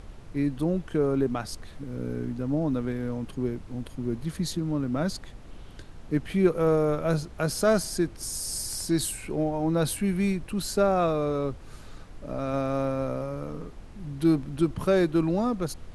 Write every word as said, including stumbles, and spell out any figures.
et donc euh, les masques. Euh, évidemment, on, avait, on, trouvait, on trouvait difficilement les masques. Et puis, euh, à, à ça, c'est, c'est, on, on a suivi tout ça euh, euh, de, de près et de loin, parce que